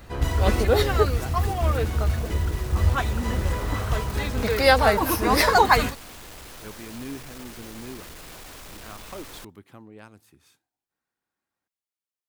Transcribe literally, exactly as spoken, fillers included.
아 그래? 삼 월에 딱 다 있네. 다 있지. 근데 있기야 다 있지. 영화는 다 있. There'll be a new heavens and a new earth, and our hopes will become realities.